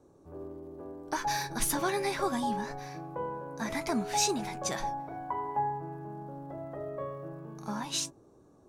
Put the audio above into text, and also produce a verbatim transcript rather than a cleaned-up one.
あ、触らない方がいいわ。あなたも不死になっちゃう。愛し